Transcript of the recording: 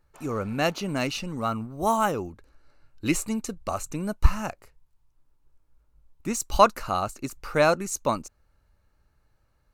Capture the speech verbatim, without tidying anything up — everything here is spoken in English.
your imagination run wild, listening to Busting the Pack. This podcast is proudly sponsored